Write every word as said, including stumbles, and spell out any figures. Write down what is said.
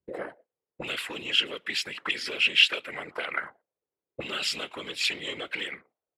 На фоне живописных пейзажей штата Монтана нас знакомит с семьей Маклин.